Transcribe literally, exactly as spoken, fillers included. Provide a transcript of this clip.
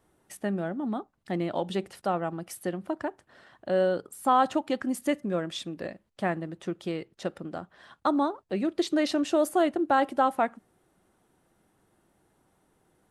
istemiyorum ama hani objektif davranmak isterim fakat e, sağa çok yakın hissetmiyorum şimdi kendimi Türkiye çapında. Ama e, yurt dışında yaşamış olsaydım belki daha farklı